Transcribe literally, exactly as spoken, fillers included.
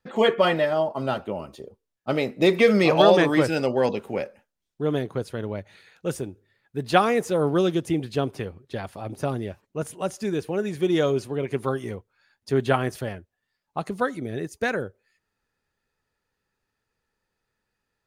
quit by now, I'm not going to. I mean, they've given me oh, all the reason quits. in the world to quit. Real man quits right away. Listen, the Giants are a really good team to jump to, Jeff. I'm telling you. Let's let's do this. One of these videos, we're going to convert you to a Giants fan. I'll convert you, man. It's better.